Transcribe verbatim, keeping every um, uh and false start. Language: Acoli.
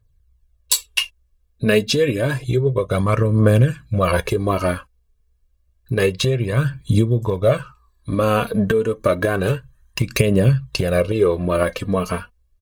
Nigeria yubo goga marom mene mwaka ki mwaka. Nigeria yubo goga ma dodo pa Ghana ki Kenya tyen aryo mwaka ki mwaka.